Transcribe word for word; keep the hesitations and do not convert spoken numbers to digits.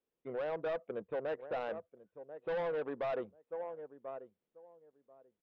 Roundup, and until next time, so long, everybody. So long, everybody. So long, everybody.